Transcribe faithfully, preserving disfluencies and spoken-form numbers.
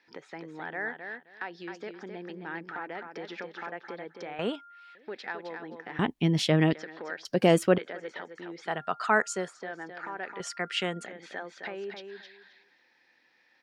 the same, the same letter. letter. I used I it used when naming my product, product Digital Product in a Day, which I will link that in the show notes, of course, because what it does is help you set up a cart system and product descriptions and sales page.